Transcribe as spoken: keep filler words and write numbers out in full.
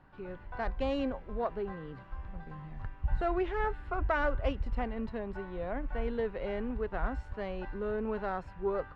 that gain what they need from being here. So we have about eight to ten interns a year. They live in with us, they learn with us, work